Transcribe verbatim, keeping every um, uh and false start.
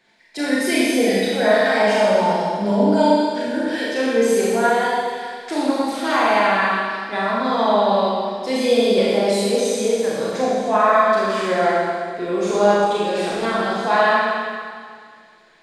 就是最近突然爱上了农耕，就是喜欢种种菜呀、然后最近也在学习怎么种花儿，就是比如说这个什么样的花